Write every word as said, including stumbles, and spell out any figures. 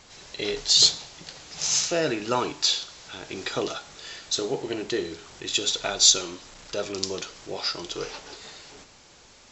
it's fairly light uh, in colour. So what we're going to do is just add some Devil and Mud wash onto it.